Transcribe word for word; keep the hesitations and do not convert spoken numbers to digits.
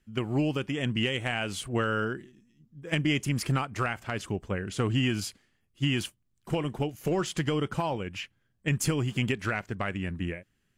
the rule that the N B A has where N B A teams cannot draft high school players. So he is he is quote unquote forced to go to college until he can get drafted by the N B A.